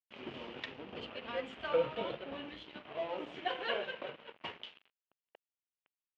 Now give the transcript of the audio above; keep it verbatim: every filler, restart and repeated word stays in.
Ich bin halt sauer, hol mich hier raus.